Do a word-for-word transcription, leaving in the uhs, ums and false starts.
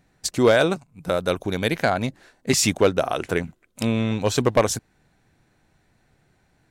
S Q L da, da alcuni americani e S Q L da altri. Mm, ho sempre parlato